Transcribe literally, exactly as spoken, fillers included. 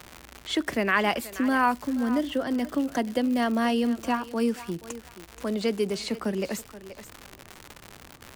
شكرا على استماعكم، ونرجو أن نكون قدمنا ما يمتع ويفيد، ونجدد الشكر لأستاذ